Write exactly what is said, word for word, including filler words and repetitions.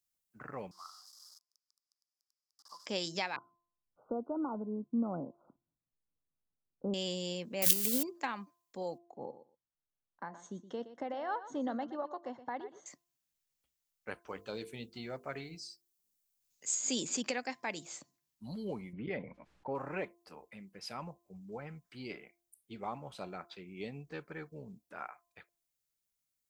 Roma. Ok, ya va. Sé que Madrid no es. Eh, Berlín tampoco. Así que creo, si no me equivoco, que es París. Respuesta definitiva, París. Sí, sí creo que es París. Muy bien, correcto. Empezamos con buen pie. Y vamos a la siguiente pregunta.